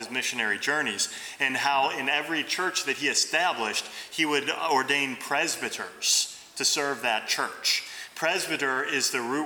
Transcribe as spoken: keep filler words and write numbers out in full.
his missionary journeys, and how in every church that he established, he would ordain presbyters to serve that church. Presbyter is the root